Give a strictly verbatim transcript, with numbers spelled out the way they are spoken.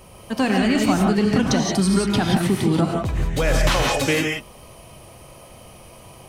L'operatore radiofonico del progetto Sblocchiamo il futuro.